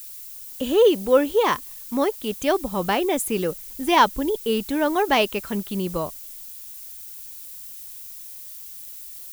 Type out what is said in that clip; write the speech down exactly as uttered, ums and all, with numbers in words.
হেই বঢ়িয়া! মই কেতিয়াও ভবাই নাছিলো যে আপুনি এইটো ৰঙৰ বাইক এখন কিনিব।